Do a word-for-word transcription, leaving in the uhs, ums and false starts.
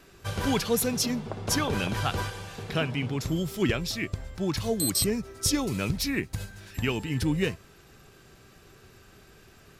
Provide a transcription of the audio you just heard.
不超三千就能看，看病不出阜阳市，不超五千就能治，有病住院。